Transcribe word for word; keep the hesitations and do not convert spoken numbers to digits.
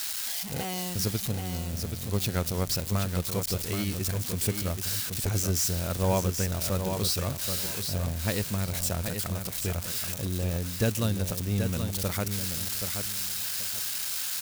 إذا بدكم go check out our website man dot gov dot a e إذا عندكم فكرة بتعزز الروابط بين أفراد الأسرة. هيئة ماهر رح تساعدك على تطويرها. الديدلاين لتقديم المقترحات